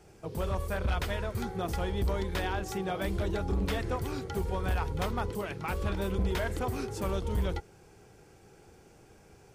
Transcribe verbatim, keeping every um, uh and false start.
No puedo ser rapero, no soy vivo y real, si no vengo yo de un gueto. Tú pones las normas, tú eres máster del universo, solo tú y los...